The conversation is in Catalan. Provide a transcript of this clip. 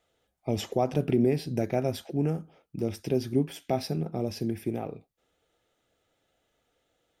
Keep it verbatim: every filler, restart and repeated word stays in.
Els quatre primers de cadascuna dels tres grups passen a la semifinal.